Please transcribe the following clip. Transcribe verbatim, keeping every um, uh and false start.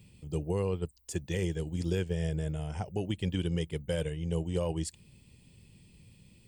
the world of today that we live in and uh, how, what we can do to make it better. You know, we always